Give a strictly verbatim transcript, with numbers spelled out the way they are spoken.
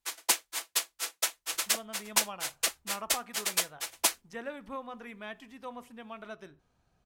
വന്ന നിയമമാണ് നടപ്പാക്കി തുടങ്ങിയത്. ജലവിഭവ മന്ത്രി മാത്യു ടി തോമസിന്റെ മണ്ഡലത്തിൽ